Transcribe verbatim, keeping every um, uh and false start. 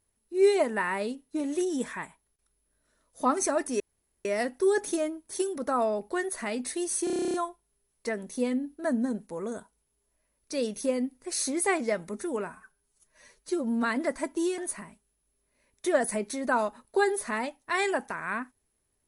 越来越厉害。黄小姐多天听不到棺材吹箫，整天闷闷不乐。这一天她实在忍不住了，就瞒着她爹才，这才知道棺材挨了打，